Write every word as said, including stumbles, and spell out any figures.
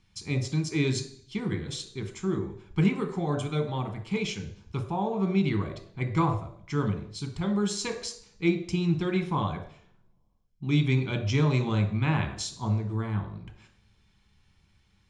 instance is curious, if true, but he records without modification the fall of a meteorite at Gotha, Germany, September sixth, eighteen thirty-five, leaving a jelly-like mass on the ground.